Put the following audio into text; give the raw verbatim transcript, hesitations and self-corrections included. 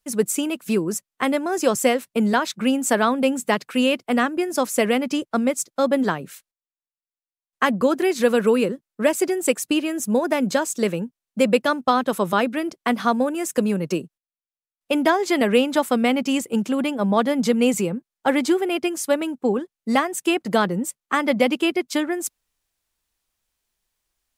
with scenic views and immerse yourself in lush green surroundings that create an ambience of serenity amidst urban life. At Godrej River Royal, residents experience more than just living, they become part of a vibrant and harmonious community. Indulge in a range of amenities including a modern gymnasium, a rejuvenating swimming pool, landscaped gardens, and a dedicated children's